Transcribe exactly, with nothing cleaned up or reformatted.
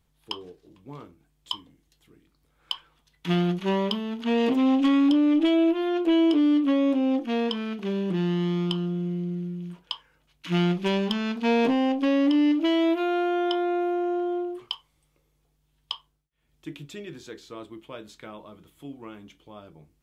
four, one, two, three. To continue this exercise, we play the scale over the full range playable.